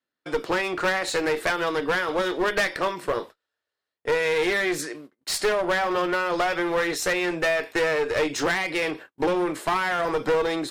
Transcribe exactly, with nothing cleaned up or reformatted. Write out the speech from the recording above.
the plane crashed and they found it on the ground. Where, where'd that come from? Uh, here he's still around on nine eleven where he's saying that uh, a dragon blowing fire on the buildings